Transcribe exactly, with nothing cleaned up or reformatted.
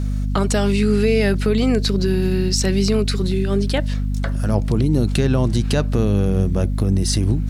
interviewer Pauline autour de sa vision autour du handicap. Alors Pauline, quel handicap euh, bah, connaissez-vous ?